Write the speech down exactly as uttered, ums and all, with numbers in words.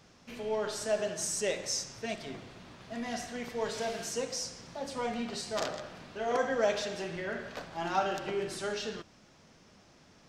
four seven six. Thank you. M S three four seven six, that's where I need to start. There are directions in here on how to do insertion.